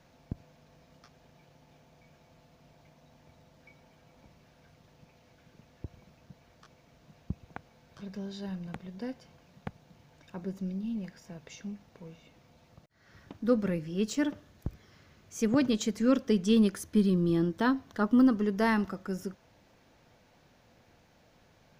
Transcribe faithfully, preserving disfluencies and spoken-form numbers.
Продолжаем наблюдать. Об изменениях сообщу позже. Добрый вечер. Сегодня четвертый день эксперимента. Как мы наблюдаем, как язык